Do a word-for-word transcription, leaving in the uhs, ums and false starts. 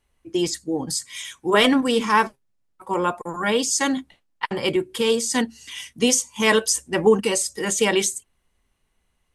these wounds. When we have collaboration and education, this helps the wound care specialists